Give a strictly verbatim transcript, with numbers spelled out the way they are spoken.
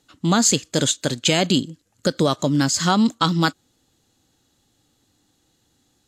masih terus terjadi. Ketua Komnas H A M Ahmad